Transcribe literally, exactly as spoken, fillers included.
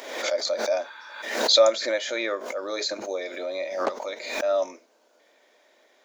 effects like that. So I'm just going to show you a, a really simple way of doing it here real quick. Um,